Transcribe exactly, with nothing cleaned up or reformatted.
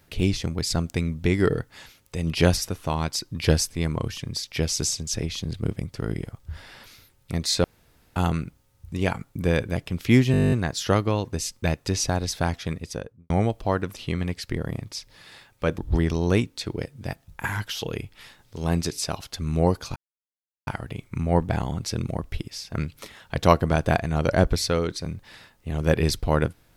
with something bigger than just the thoughts, just the emotions, just the sensations moving through you. And so, um, yeah, the, that confusion, that struggle, this that dissatisfaction, it's a normal part of the human experience, but relate to it that actually lends itself to more clarity, more balance, and more peace. And I talk about that in other episodes, and you know that is part of